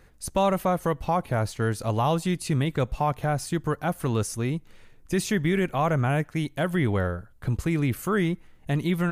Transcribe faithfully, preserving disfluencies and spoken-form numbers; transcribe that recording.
Spotify for Podcasters allows you to make a podcast super effortlessly, distribute it automatically everywhere, completely free, and even